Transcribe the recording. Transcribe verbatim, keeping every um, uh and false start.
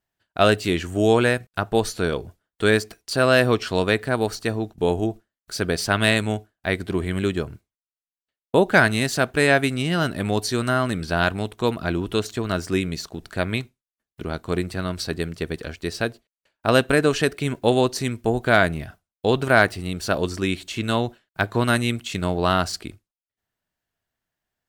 ale tiež vôle a postojov, to jest celého človeka vo vzťahu k Bohu, k sebe samému aj k druhým ľuďom. Pokánie sa prejaví nielen emocionálnym zármutkom a ľútosťou nad zlými skutkami, druhá Korinťanom sedem, deväť až desať, ale predovšetkým ovocím pokánia, odvrátením sa od zlých činov a konaním činov lásky.